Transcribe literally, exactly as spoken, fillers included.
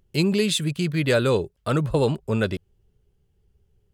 English వికీపీడియాలో అనుభవం ఉన్నది.